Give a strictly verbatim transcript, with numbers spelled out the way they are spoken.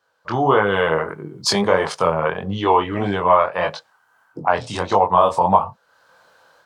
Du øh, tænker efter ni år i Unilever, at ej, de har gjort meget for mig.